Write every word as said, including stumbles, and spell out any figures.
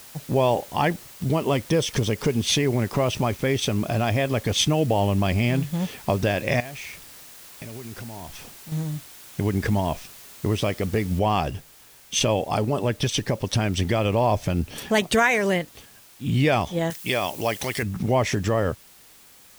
Well, I went like this because I couldn't see it when it crossed my face, and, and I had like a snowball in my hand mm-hmm. of that ash, and it wouldn't come off. Mm-hmm. It wouldn't come off. It was like a big wad. So I went like this a couple times and got it off. and Like dryer lint. Yeah. Yes. Yeah, like, like a washer dryer.